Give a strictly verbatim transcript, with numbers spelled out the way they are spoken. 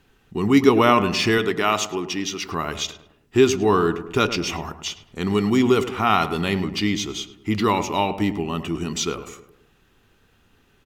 When we go out and share the gospel of Jesus Christ, His word touches hearts. And when we lift high the name of Jesus, He draws all people unto Himself.